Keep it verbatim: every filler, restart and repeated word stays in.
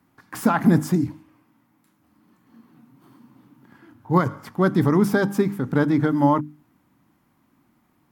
Gesegnet sein. Gut, gute Voraussetzung für die Predigt heute Morgen.